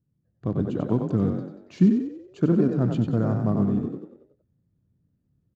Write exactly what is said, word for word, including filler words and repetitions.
بابا جواب داد: چی؟ چرا باید همچین کار احمقانه‌ای